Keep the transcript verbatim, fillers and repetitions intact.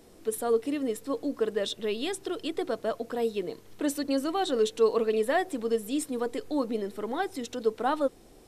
Писало керівництво Укрдержреєстру і Те Пе Пе України. Присутні зауважили, що організації будуть здійснювати обмін інформацією щодо правил